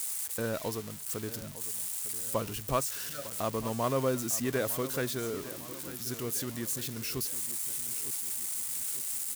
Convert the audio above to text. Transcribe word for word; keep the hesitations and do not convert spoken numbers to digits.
Äh, außer man verliert den Ball durch den Pass. Aber normalerweise ist jede erfolgreiche Situation, die jetzt nicht in einem Schuss